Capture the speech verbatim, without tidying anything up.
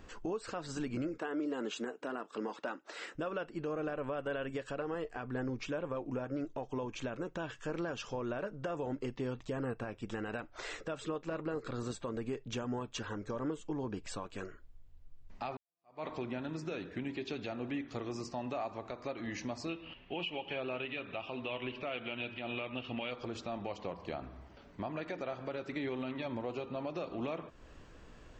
o'z xavfsizligining ta'minlanishini talab qilmoqda. Davlat idoralari va'dalariga qaramay ayblanuvchilar va ularning oqlovchilarni tahqirlash hollari davom etayotgani ta'kidlanadi. Tafsilotlar bilan Qirg'izistondagi jamoatchi hamkorimiz Ulug'bek Sokin. Xabar qilganimizday, kuni kecha Janubiy Qirg'izistonda advokatlar uyushmasi o'sh voqealariga daxldorlikda ayblanayotganlarni himoya qilishdan bosh tortgan. Mamlakat rahbariyatiga yo'llangan murojaatnomada ular